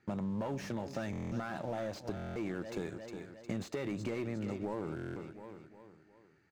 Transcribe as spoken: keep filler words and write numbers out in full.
an emotional thing might last a day or two. Instead, he gave him the Word.